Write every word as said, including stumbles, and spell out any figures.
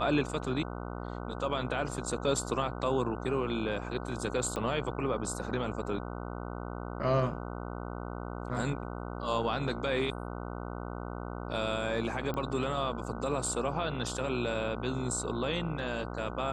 قال لي الفتره دي ان طبعا انت عارف الذكاء الاصطناعي اتطور وكده والحاجات الذكاء الاصطناعي فكله بقى بيستخدمها الفتره دي. اه عند اه وعندك بقى ايه. آه الحاجه برضو اللي انا بفضلها الصراحه ان اشتغل بيزنس اونلاين، آه كبقى